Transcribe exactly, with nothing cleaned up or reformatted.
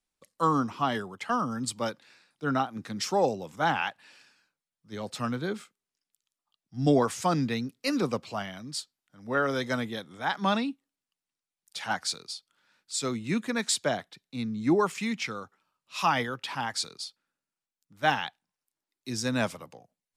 earn higher returns, but they're not in control of that. The alternative, more funding into the plans. And where are they going to get that money? Taxes. So you can expect in your future higher taxes. That is inevitable.